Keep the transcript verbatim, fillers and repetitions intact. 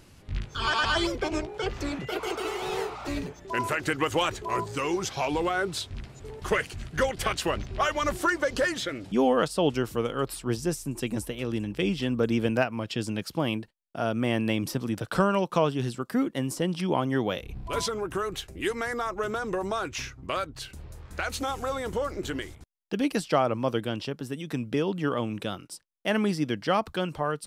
Infected with what? Are those holo ads? Quick, go touch one. I want a free vacation. You're a soldier for the Earth's resistance against the alien invasion, but even that much isn't explained. A man named simply the Colonel calls you his recruit and sends you on your way. Listen, recruit, you may not remember much, but that's not really important to me. The biggest draw to Mother Gunship is that you can build your own guns. Enemies either drop gun parts